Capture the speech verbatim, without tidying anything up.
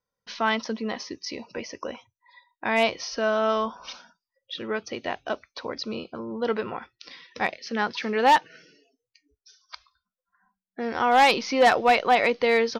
find something that suits you, basically. Alright, so should rotate that up towards me a little bit more. Alright, so now let's render that. And alright, you see that white light right there is a